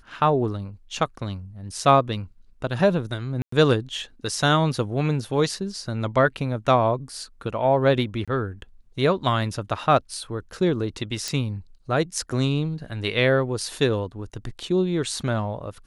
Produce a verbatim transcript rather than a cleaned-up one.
howling, chuckling, and sobbing. But ahead of them, in the village, the sounds of women's voices and the barking of dogs could already be heard. The outlines of the huts were clearly to be seen. Lights gleamed, and the air was filled with the peculiar smell of